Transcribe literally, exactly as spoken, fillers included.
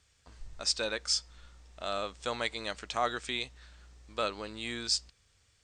aesthetics of filmmaking and photography, but when used